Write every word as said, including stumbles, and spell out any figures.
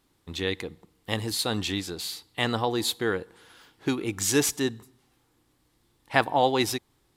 and Jacob and his son Jesus and the Holy Spirit, who existed, have always existed,